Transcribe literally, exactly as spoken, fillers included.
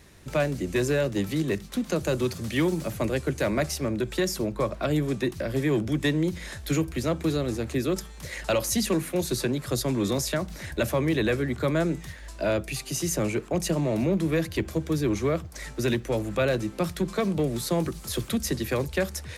des déserts, des villes et tout un tas d'autres biomes afin de récolter un maximum de pièces ou encore arriver au, dé- arriver au bout d'ennemis toujours plus imposants les uns que les autres. Alors si sur le fond ce Sonic ressemble aux anciens, la formule elle évolue quand même euh, puisqu'ici c'est un jeu entièrement en monde ouvert qui est proposé aux joueurs. Vous allez pouvoir vous balader partout comme bon vous semble sur toutes ces différentes cartes